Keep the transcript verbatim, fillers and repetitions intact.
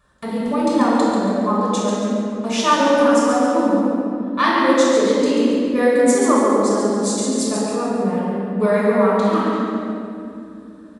and he pointed out to her on the train a shadow cast by the moon, and which did indeed bear considerable resemblance to the spectre of the man wearing a round hat.